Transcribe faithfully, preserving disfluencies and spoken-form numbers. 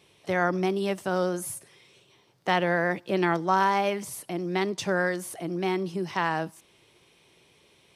There are many of those that are in our lives, and mentors and men who have